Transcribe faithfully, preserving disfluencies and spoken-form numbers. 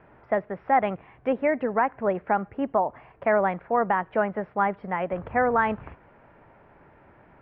says the setting to hear directly from people. Caroline Forbach joins us live tonight. And Caroline,